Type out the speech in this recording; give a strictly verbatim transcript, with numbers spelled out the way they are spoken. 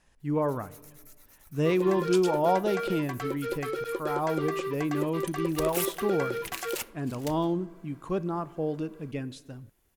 You are right. They will do all they can to retake the corral which they know to be well stored, and alone you could not hold it against them.